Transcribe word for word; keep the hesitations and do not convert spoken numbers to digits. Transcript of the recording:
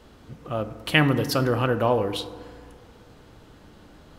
a camera that's under one hundred dollars,